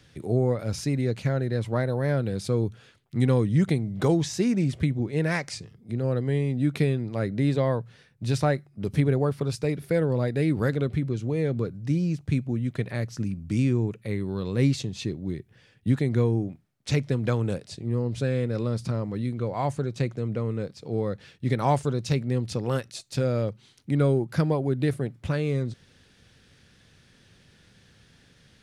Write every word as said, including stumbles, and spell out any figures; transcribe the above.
or a city or county that's right around there. So, you know, you can go see these people in action. You know what I mean? You can, like, these are just like the people that work for the state, federal, like they regular people as well. But these people you can actually build a relationship with. You can go take them donuts, you know what I'm saying, at lunchtime, or you can go offer to take them donuts, or you can offer to take them to lunch to, you know, come up with different plans.